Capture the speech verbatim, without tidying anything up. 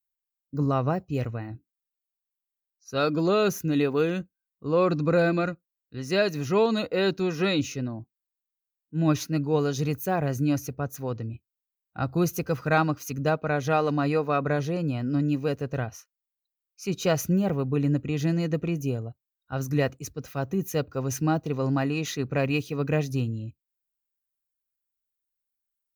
Глава первая. «Согласны ли вы, лорд Брэмер, взять в жены эту женщину?» Мощный голос жреца разнесся под сводами. Акустика в храмах всегда поражала мое воображение, но не в этот раз. Сейчас нервы были напряжены до предела, а взгляд из-под фаты цепко высматривал малейшие прорехи в ограждении.